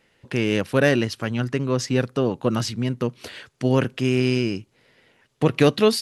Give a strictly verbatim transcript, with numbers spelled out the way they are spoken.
que fuera del español tengo cierto conocimiento porque, porque otros